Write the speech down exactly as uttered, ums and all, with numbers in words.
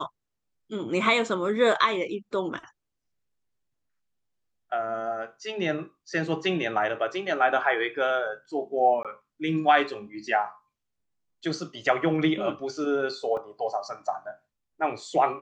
嗯，你还有什么热爱的运动吗？呃，今年先说今年来的吧。今年来的还有一个做过另外一种瑜伽，就是比较用力，而嗯不是说你多少伸展的那种双